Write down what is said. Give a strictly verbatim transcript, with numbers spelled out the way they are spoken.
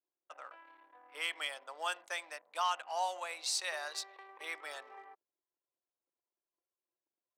Amen. The one thing that God always says, amen,